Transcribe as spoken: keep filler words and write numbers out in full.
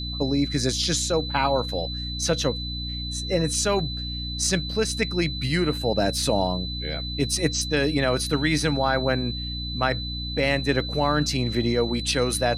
believe, because it's just so powerful, such a, and it's so simplistically beautiful, that song. Yeah. It's, it's the, you know, it's the reason why when my band did a quarantine video, we chose that